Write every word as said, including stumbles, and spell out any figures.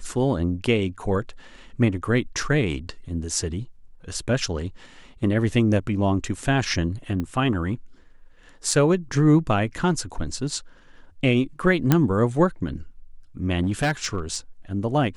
full and gay court made a great trade in the city, especially in everything that belonged to fashion and finery. So it drew by consequences a great number of workmen, manufacturers, and the like.